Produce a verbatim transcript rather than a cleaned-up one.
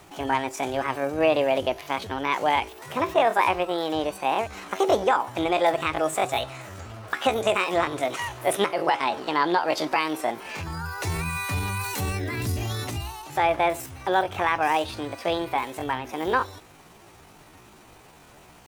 In Wellington, you'll have a really, really good professional network. Kind of feels like everything you need is here. I could be a yacht in the middle of the capital city. I couldn't do that in London. There's no way. You know, I'm not Richard Branson. So there's a lot of collaboration between firms in Wellington, and not